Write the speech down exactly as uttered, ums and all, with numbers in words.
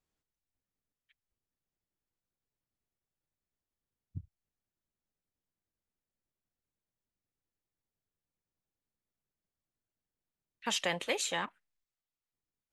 Verständlich, ja.